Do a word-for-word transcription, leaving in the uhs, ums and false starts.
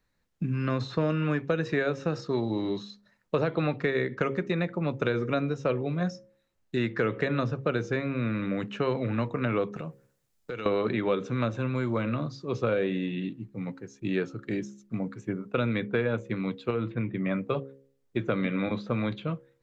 No son muy parecidas a sus... O sea, como que creo que tiene como tres grandes álbumes y creo que no se parecen mucho uno con el otro, pero igual se me hacen muy buenos. O sea, y, y como que sí, eso que dices, como que sí te transmite así mucho el sentimiento y también me gusta mucho.